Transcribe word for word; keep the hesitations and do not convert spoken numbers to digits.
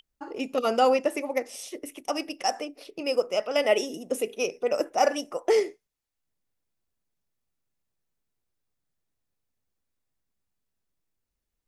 Y tomando agüita así como que, es que está muy picante y me gotea por la nariz y no sé qué, pero está rico.